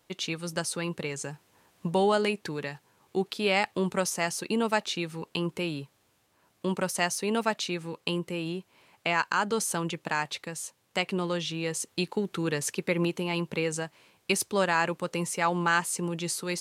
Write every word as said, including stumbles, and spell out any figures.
objetivos da sua empresa. Boa leitura. O que é um processo inovativo em T I? Um processo inovativo em T I é a adoção de práticas, tecnologias e culturas que permitem à empresa explorar o potencial máximo de sua